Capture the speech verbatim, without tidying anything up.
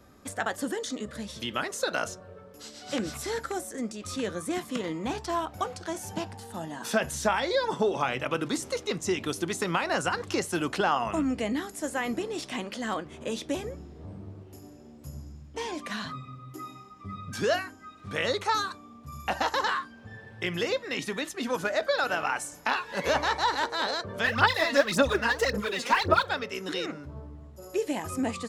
Ist aber zu wünschen übrig. Wie meinst du das? Im Zirkus sind die Tiere sehr viel netter und respektvoller. Verzeihung, Hoheit, aber du bist nicht im Zirkus. Du bist in meiner Sandkiste, du Clown. Um genau zu sein, bin ich kein Clown. Ich bin... Belka. Belka? Im Leben nicht. Du willst mich wohl veräppeln, oder was? Wenn meine Eltern mich so genannt hätten, würde ich kein Wort mehr mit ihnen reden. Wie wär's? Möchtest